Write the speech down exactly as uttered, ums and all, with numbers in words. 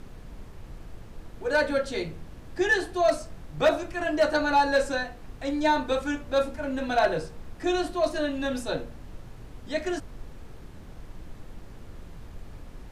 ወዳጆቼ ክርስቶስ በፍቅር እንደተመላለሰ እኛም በፍቅር እንመላለስ ክርስቶስን እንምሰል የክርስቶስ